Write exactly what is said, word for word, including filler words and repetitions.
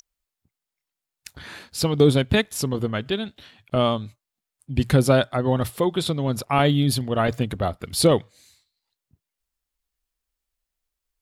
Some of those I picked, some of them I didn't, um, because I, I want to focus on the ones I use and what I think about them. So